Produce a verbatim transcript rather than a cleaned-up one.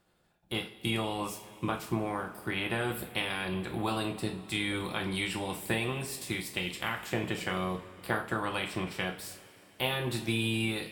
It feels much more creative and willing to do unusual things to stage action, to show character relationships, and the